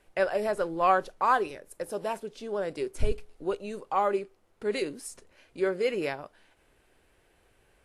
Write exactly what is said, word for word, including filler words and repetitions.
and it has a large audience. And so that's what you want to do. Take what you've already produced, your video,